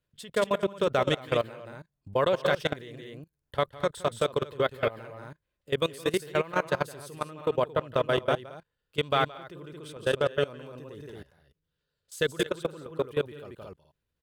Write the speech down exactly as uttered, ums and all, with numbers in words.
ଚିକାମଯୁକ୍ତ ଦାମୀ ଖେଳଣା, ବଡ଼ ଷ୍ଟାଚିଂ ରିଂ, ଠକ୍ ଠକ୍ ଶବ୍ଦ କରୁଥିବା ଖେଳଣା ଏବଂ ସେହି ଖେଳଣା ଯାହା ଶିଶୁମାନଙ୍କୁ ବଟନ୍ ଦବାଇବା କିମ୍ବା ଆକୃତିଗୁଡ଼ିକୁ ସଜାଇବା ପାଇଁ ଅନୁମତି ଦେଇଥାଏ, ସେଗୁଡ଼ିକ ସବୁ ଲୋକପ୍ରିୟ ବିକଳ୍ପ।